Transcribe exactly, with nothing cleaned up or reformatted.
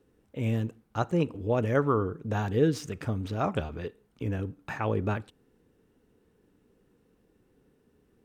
And I think whatever that is that comes out of it, you know, Howie back